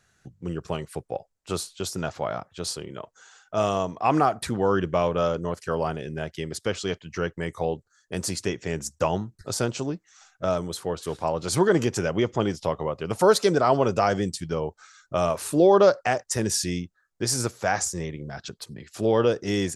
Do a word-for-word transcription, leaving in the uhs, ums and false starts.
when you're playing football. Just just an F Y I, just so you know. Um, I'm not too worried about uh, North Carolina in that game, especially after Drake May called N C State fans dumb, essentially, uh, and was forced to apologize. We're going to get to that. We have plenty to talk about there. The first game that I want to dive into, though, uh, Florida at Tennessee. This is a fascinating matchup to me. Florida is